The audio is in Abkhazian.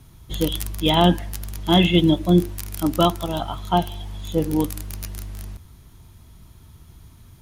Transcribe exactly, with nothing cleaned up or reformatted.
Иааг, ажәҩан аҟынтә агәаҟра ахаҳә ҳзарур.